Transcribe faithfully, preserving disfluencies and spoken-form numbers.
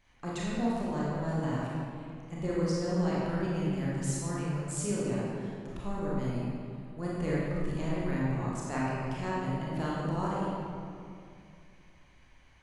I turned off the light when I left, and there was no light burning in there this morning when Celia, the parlor maid, went there to put the anagram box back in the cabinet and found the body.